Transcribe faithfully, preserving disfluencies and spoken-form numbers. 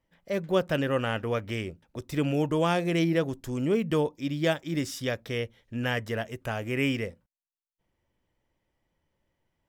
engwatanĩro na andũ angĩ. Gũtirĩ mũndũ wagĩrĩire gũtunywo indo iria irĩ ciake na njĩra ĩtagĩrĩire.